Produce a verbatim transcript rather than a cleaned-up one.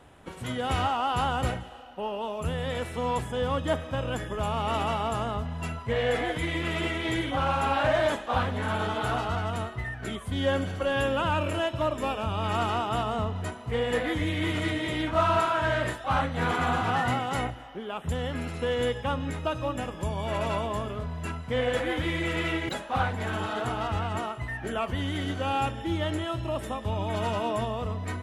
Por eso se oye este refrán, que viva España, y siempre la recordará, que viva España. La gente canta con ardor, que viva España, la vida tiene otro sabor.